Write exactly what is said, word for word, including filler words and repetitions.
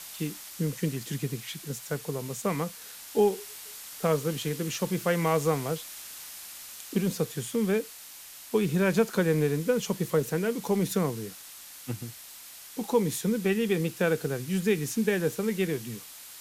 ki mümkün değil Türkiye'deki şirketlerin Stripe kullanması ama o tarzda bir şekilde bir Shopify mağazan var. Ürün satıyorsun ve o ihracat kalemlerinden Shopify senden bir komisyon alıyor. Hı hı. Bu komisyonu belli bir miktara kadar yüzde ellisini devlet sana geri ödüyor.